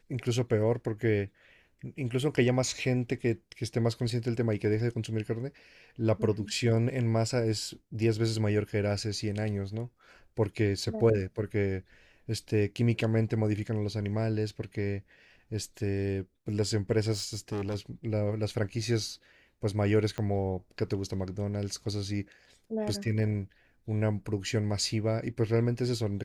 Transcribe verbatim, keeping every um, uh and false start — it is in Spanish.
incluso peor, porque incluso aunque haya más gente que, que esté más consciente del tema y que deje de consumir carne, la Ujú, producción en masa es diez veces mayor que era hace cien años, ¿no? Porque se claro. puede, porque este, químicamente modifican a los animales, porque este, pues, las empresas, este, las, la- las franquicias pues mayores como, ¿qué te gusta? McDonald's, cosas así, pues Claro. tienen una producción masiva y pues realmente es eso,